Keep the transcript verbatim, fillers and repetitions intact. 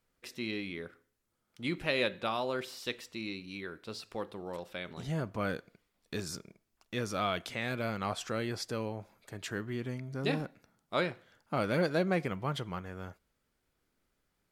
sixty a year. You pay a dollar sixty a year to support the royal family. Yeah, but is is uh, Canada and Australia still contributing to yeah. that? Oh yeah. Oh, they're they're making a bunch of money then.